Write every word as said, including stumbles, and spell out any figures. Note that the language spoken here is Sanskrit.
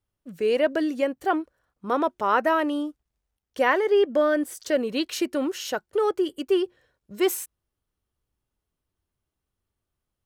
वेरबल्यन्त्रं मम पादानि, क्यालरीबर्न्स् च निरीक्षितुं शक्नोति इति विस्